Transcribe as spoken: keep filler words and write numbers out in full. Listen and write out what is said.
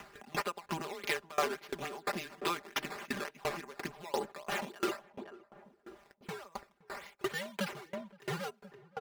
Mä tapahtuu ne oikeat päätökset, niin onko niitä oikeasti sillä ihan hirveästi valtaa siellä? Joo. Ja se entäs, entäs,